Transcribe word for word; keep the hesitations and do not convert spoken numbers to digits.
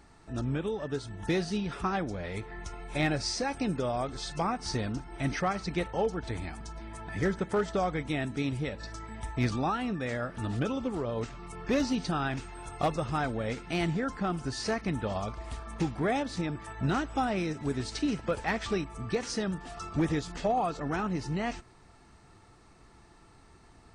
in the middle of this busy highway, and a second dog spots him and tries to get over to him. Now, here's the first dog again being hit. He's lying there in the middle of the road, busy time of the highway, and here comes the second dog, who grabs him not by with his teeth, but actually gets him with his paws around his neck.